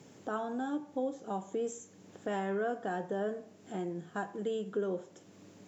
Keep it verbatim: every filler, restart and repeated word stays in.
Towner Post Office Farrer Garden and Hartley Grove